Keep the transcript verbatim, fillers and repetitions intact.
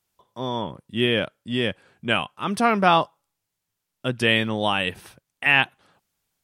oh, yeah, yeah. No, I'm talking about a day in the life at